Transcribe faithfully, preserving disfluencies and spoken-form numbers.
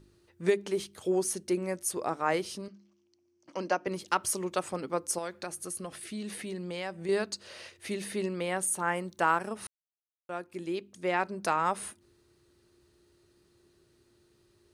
wirklich große Dinge zu erreichen. Und da bin ich absolut davon überzeugt, dass das noch viel, viel mehr wird, viel, viel mehr sein darf oder gelebt werden darf.